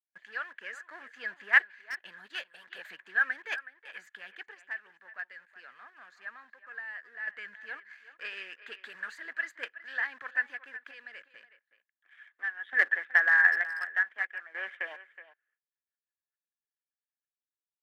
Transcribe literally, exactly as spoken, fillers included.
que es concienciar en, oye, en que efectivamente es que hay que prestarle un poco atención, ¿no? Nos llama un poco la, la atención eh, que, que no se le preste la importancia que, que merece. No, no se le presta la, la importancia que merece.